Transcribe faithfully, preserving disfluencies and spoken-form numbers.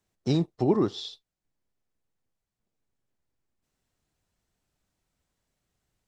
Impuros?